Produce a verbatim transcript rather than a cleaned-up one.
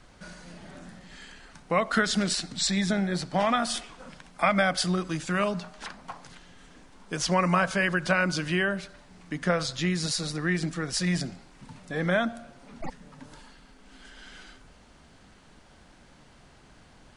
Well, Christmas season is upon us. I'm absolutely thrilled. It's one of my favorite times of year because Jesus is the reason for the season. Amen?